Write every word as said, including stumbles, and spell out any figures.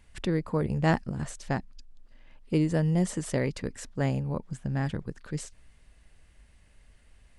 After recording that last fact, it is unnecessary to explain what was the matter with Christie.